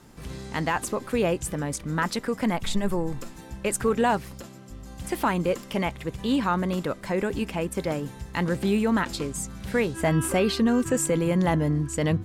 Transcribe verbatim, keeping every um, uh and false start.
And that's what creates the most magical connection of all. It's called love. To find it, connect with e harmony dot co dot uk today and review your matches. Free. Sensational Sicilian lemons in a